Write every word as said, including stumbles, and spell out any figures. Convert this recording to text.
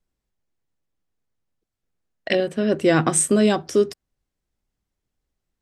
Evet, evet, ya aslında yaptığı